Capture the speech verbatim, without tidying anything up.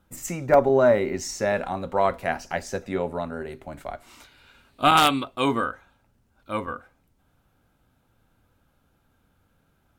N C double A is said on the broadcast. I set the over-under at eight point five. Um, over. Over.